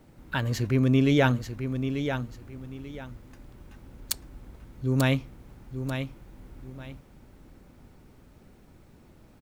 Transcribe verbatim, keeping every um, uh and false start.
อ่านหนังสือพิมพ์วันนี้หรือยังหนังสือพิมพ์วันนี้หรือยังหนังสือพิมพ์วันนี้หรือยังรู้ไหมรู้ไหมรู้ไหม